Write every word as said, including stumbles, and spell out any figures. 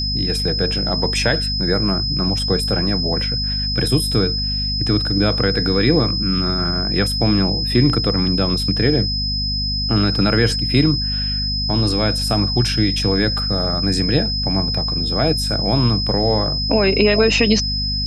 Если, опять же, обобщать, наверное, на мужской стороне больше присутствует. И ты вот когда про это говорила, я вспомнил фильм, который мы недавно смотрели. Это норвежский фильм. Он называется «Самый худший человек на Земле». По-моему, так он называется. Он про... Ой, я его еще не